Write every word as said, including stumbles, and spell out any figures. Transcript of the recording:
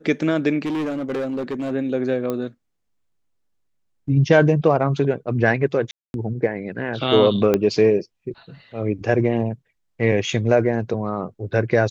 कितना दिन के लिए जाना पड़ेगा, मतलब कितना दिन लग जाएगा उधर? तीन चार दिन तो आराम से, अब जाएंगे तो अच्छे घूम के आएंगे ना यार। तो हाँ। अब जैसे अ, इधर गए हैं, ए, शिमला गए हैं, तो वहाँ उधर के